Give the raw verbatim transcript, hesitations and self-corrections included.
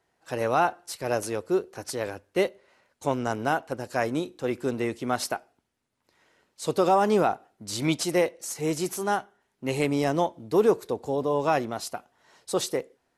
彼は力強く立ち上がって困難な戦いに取り組んでいきました。外側には地道で誠実なネヘミヤの努力と行動がありました。そして